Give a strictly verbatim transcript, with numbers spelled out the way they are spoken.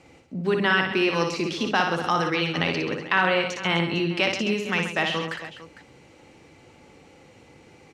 would not be able to keep up with all the reading that I do without it, and you get to use my special